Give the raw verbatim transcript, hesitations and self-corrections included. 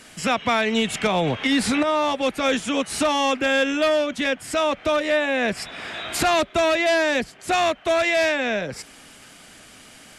zapalniczką i znowu coś rzucone. Ludzie, co to jest? Co to jest? Co to jest?